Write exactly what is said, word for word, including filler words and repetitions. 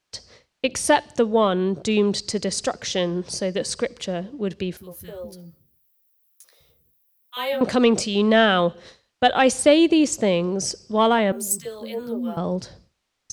except the one doomed to destruction, so that Scripture would be fulfilled. I am coming to you now, but I say these things while I am still in the world,